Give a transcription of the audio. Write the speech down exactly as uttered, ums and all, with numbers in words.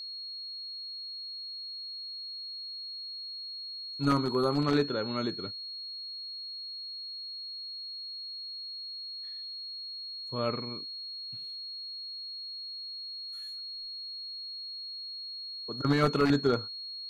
No, amigo, dame una letra, dame una letra. Far, dame otra letra.